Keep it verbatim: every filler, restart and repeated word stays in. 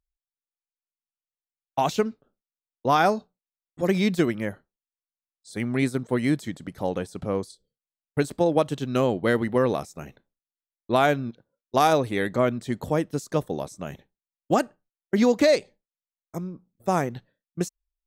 Awesome? Lyle? What are you doing here? Same reason for you two to be called, I suppose. Principal wanted to know where we were last night. Lyle, Lyle here got into quite the scuffle last night. What? Are you okay? I'm fine. Miss